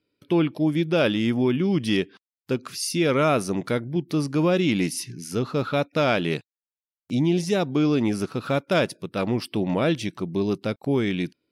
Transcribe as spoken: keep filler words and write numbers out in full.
только увидали его люди, так все разом, как будто сговорились, захохотали. И нельзя было не захохотать, потому что у мальчика было такое лицо,